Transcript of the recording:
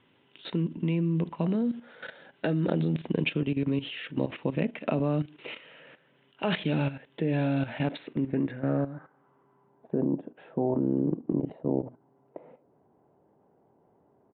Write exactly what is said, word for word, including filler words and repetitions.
zu nehmen bekomme. Ähm, ansonsten entschuldige mich schon mal vorweg, aber ach ja, der Herbst und Winter sind schon nicht so